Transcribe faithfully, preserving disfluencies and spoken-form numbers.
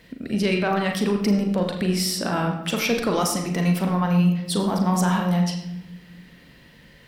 Ide iba o nejaký rutinný podpis a čo všetko vlastne by ten informovaný súhlas mal zahŕňať?